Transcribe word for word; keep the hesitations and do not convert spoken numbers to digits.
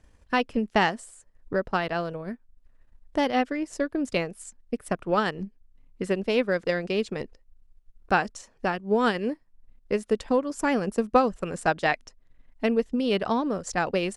"I confess," replied Elinor, "that every circumstance, except one, is in favor of their engagement, but that one is the total silence of both on the subject, and with me it almost outweighs